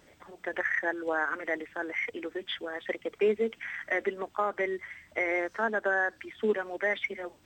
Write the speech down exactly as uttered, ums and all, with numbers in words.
تدخل وعمل لصالح إيلوفيتش وشركة بيزك، بالمقابل طالب بصورة مباشرة